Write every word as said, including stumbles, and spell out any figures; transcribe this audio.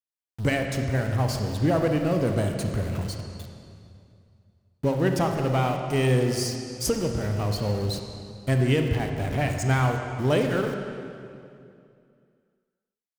bad two-parent households. We already know they're bad two-parent households. What we're talking about is single-parent households and the impact that has. Now, later,